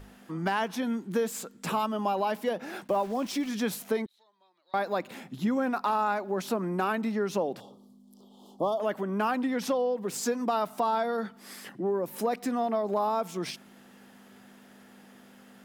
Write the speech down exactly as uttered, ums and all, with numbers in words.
Imagine this time in my life yet, but I want you to just think for a moment, right? Like you and I were some ninety years old. Well, like we're ninety years old, we're sitting by a fire, we're reflecting on our lives, we're